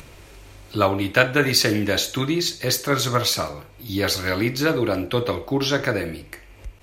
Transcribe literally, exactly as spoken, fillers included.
La unitat de disseny d'estudis és transversal i es realitza durant tot el curs acadèmic.